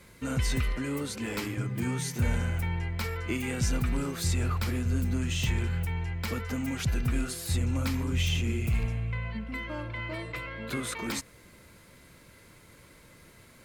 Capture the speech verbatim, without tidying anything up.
пятнадцать плюс для ее бюста. И я забыл всех предыдущих, потому что бюст всемогущий. Тусклый